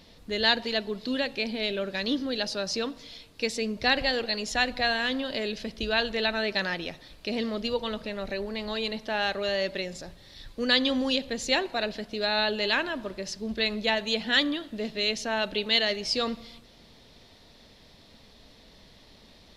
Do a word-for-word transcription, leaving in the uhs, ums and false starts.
del Arte y la Cultura, que es el organismo y la asociación que se encarga de organizar cada año el Festival de Lana de Canarias, que es el motivo con los que nos reúnen hoy en esta rueda de prensa. Un año muy especial para el Festival de Lana, porque se cumplen ya diez años desde esa primera edición